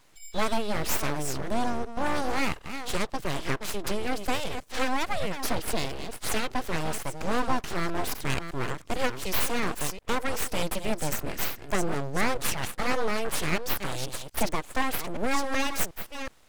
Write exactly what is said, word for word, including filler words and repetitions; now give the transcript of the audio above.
Whether you're selling little or a lot, Shopify helps you do your thing. However you're too things, Shopify is the global commerce platform that helps you sell at every stage of your business. From the launch your online shop stage to the first real life